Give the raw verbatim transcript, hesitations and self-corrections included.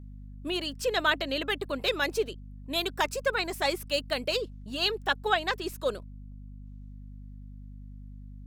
మీరిచ్చిన మాట నిలబెట్టుకుంటే మంచిది. నేను ఖచ్చితమైన సైజు కేక్ కంటే ఏం తక్కువైనా తీసుకోను.